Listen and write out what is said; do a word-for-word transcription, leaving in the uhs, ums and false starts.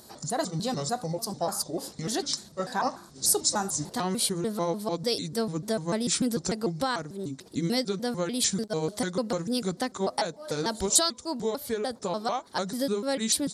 Zaraz będziemy za pomocą pasków mierzyć pH substancji. Tam się wlewało wodę i dodawaliśmy do tego barwnik. I my dodawaliśmy do tego barwnika taką etę. Na początku była fioletowa, a gdy dodawaliśmy